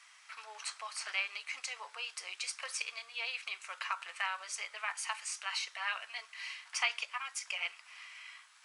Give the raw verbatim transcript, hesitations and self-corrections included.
water bottle in. You can do what we do, just put it in in the evening for a couple of hours, let the rats have a splash about and then take it out again.